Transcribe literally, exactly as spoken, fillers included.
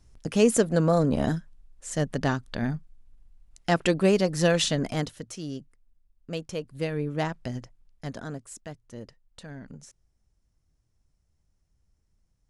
"A case of pneumonia," said the doctor, "after great exertion and fatigue, may take very rapid and unexpected turns."